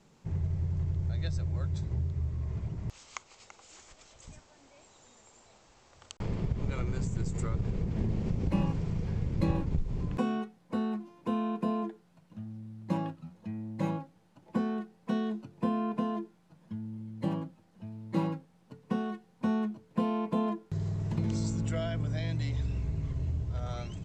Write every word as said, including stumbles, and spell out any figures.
I guess it worked. I'm gonna miss this truck. This is the drive with Andy. Um,